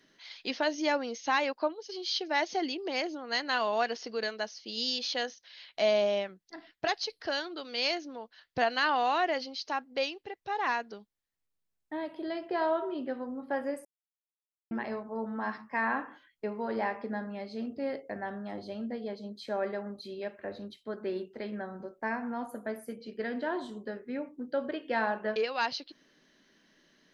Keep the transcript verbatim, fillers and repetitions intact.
E fazia o ensaio como se a gente estivesse ali mesmo, né, na hora, segurando as fichas, é, praticando mesmo, para na hora a gente estar bem preparado. Ah, que legal, amiga. Vamos fazer assim. Eu vou marcar, eu vou olhar aqui na minha agenda, na minha agenda e a gente olha um dia para a gente poder ir treinando, tá? Nossa, vai ser de grande ajuda, viu? Muito obrigada. Eu acho que